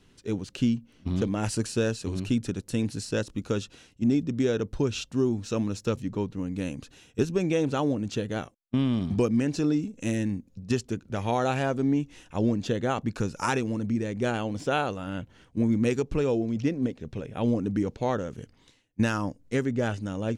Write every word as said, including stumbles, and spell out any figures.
It was key mm-hmm. to my success. It was mm-hmm. key to the team's success because you need to be able to push through some of the stuff you go through in games. It's been games I want to check out. Mm. But mentally and just the, the heart I have in me, I wouldn't check out because I didn't want to be that guy on the sideline when we make a play or when we didn't make the play. I wanted to be a part of it. Now, every guy's not like